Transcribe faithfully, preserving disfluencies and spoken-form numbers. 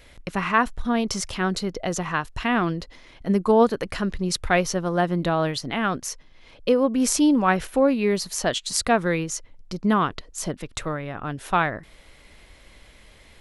If a half pint is counted as a half pound and the gold at the company's price of eleven dollars an ounce, it will be seen why four years of such discoveries did not set Victoria on fire.